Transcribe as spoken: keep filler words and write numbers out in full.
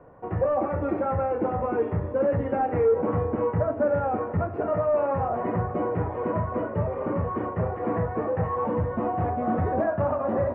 راحت و شمع زمایی داره دیدنی بسرم بچه ها